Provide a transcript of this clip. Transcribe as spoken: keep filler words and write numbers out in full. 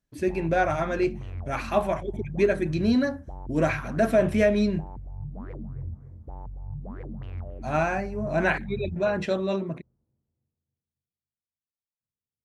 سجن بقى، راح عمل ايه؟ راح حفر حفره كبيره في الجنينه وراح دفن فيها مين؟ ايوه، انا احكي لك بقى ان شاء الله لما